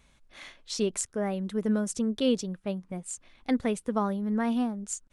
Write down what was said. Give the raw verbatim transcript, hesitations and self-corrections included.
she exclaimed with the most engaging frankness, and placed the volume in my hands.